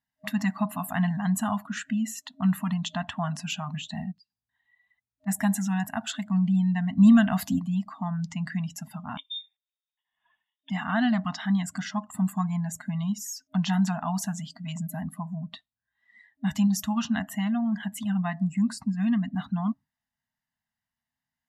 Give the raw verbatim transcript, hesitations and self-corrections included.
wird der Kopf auf eine Lanze aufgespießt und vor den Stadttoren zur Schau gestellt. Das Ganze soll als Abschreckung dienen, damit niemand auf die Idee kommt, den König zu verraten. Der Adel der Bretagne ist geschockt vom Vorgehen des Königs und Jeanne soll außer sich gewesen sein vor Wut. Nach den historischen Erzählungen hat sie ihre beiden jüngsten Söhne mit nach Nantes